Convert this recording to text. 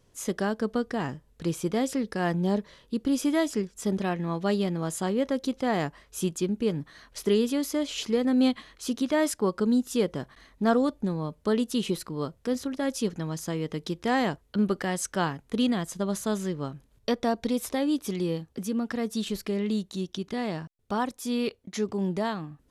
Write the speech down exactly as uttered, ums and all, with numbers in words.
ЦК КПК, председатель КНР и председатель Центрального военного совета Китая Си Цзиньпин встретился с членами Всекитайского комитета Народного политического консультативного совета Китая эм бэ ка эс ка тринадцатого созыва. Это представители Демократической лиги Китая, партии Чжигундан,